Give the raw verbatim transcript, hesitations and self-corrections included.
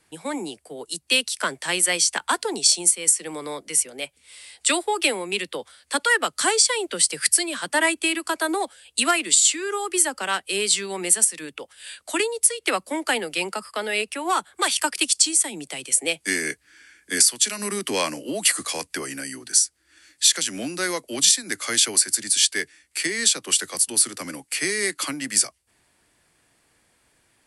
日本にこう一定期間滞在した後に申請するものですよね。情報源を見ると、例えば会社員として普通に働いている方のいわゆる就労ビザから永住を目指すルート、これについては今回の厳格化の影響はまあ比較的小さいみたいですね。えーえー、そちらのルートはあの大きく変わってはいないようです。しかし問題はご自身で会社を設立して経営者として活動するための経営管理ビザ。